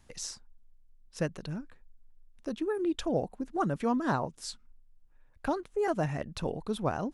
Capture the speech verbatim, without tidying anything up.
"This," said the duck, "that you only talk with one of your mouths. Can't the other head talk as well?"